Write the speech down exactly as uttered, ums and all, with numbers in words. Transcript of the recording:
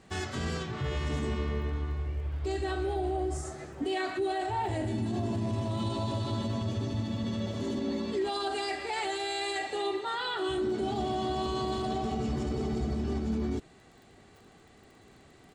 Quedamos de acuerdo, lo dejé tomando.